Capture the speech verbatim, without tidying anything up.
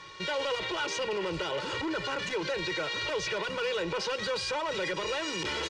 De la plaça Monumental, una party autèntica. Els que van venir l'any passat ja saben de què parlem.